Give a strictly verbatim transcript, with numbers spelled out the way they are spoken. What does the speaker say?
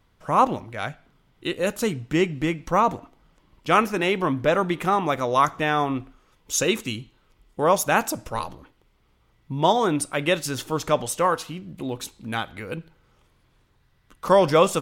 Problem, guy. It, that's a big, big problem. Jonathan Abram better become like a lockdown safety, or else that's a problem. Mullins, I get it's his first couple starts. He looks not good. Karl Joseph